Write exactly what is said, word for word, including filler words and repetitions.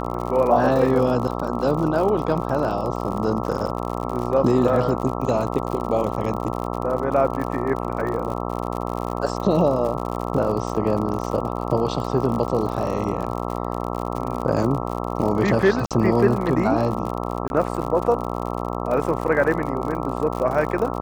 جوه العربيه. ايوه ده ده من اول كام حلقة اصلا، ده انت بالظبط ليه ده الحاجات اللي بتنزل على تيك توك بقى والحاجات دي. ده بيلعب جي تي ايه في الحقيقه ده. آه، لا بس جامد الصراحة، هو شخصية البطل الحقيقية يعني، مم. فاهم؟ هو في بيخافش، فيلم تحس ان في هو فيلم ممكن ليه عادي. بنفس البطل، انا لسه متفرج عليه من يومين بالظبط او حاجه كده،